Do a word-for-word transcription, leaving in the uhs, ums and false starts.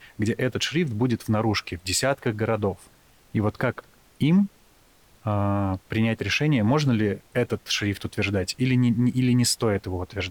где этот шрифт будет в наружке, в десятках городов. И вот как им э, принять решение, можно ли этот шрифт утверждать или не, не, или не стоит его